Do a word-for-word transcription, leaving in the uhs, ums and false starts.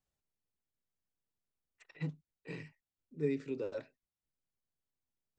de disfrutar.